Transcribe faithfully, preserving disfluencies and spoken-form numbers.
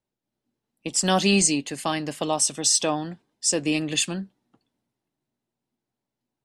"It's not easy to find the philosopher's stone," said the Englishman.